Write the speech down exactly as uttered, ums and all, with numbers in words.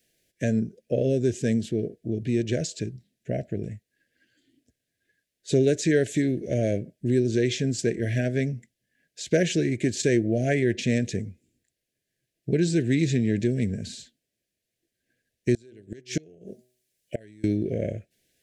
and all other things will, will be adjusted properly. So let's hear a few uh, realizations that you're having. Especially, you could say why you're chanting. What is the reason you're doing this? Is it a ritual? Are you uh,